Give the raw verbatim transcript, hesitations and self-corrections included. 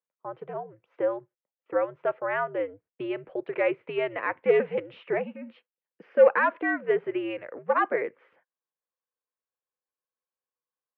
haunted home, still throwing stuff around and being poltergeisty and active and strange. So after visiting Robert's